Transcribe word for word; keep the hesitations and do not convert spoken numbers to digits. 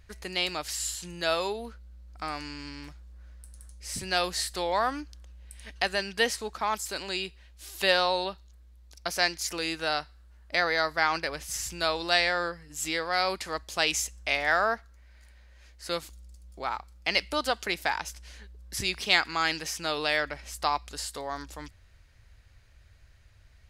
with the name of Snow, um, Snowstorm, and then this will constantly fill essentially the area around it with snow layer zero to replace air. So if, wow, and it builds up pretty fast, so you can't mine the snow layer to stop the storm from